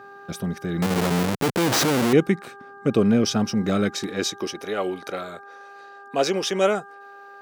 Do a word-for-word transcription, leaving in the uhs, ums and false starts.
στο νυχτερινό ουρανό, το Xiaomi Epic με το νέο Samsung Galaxy ες είκοσι τρία Ultra. Μαζί μου σήμερα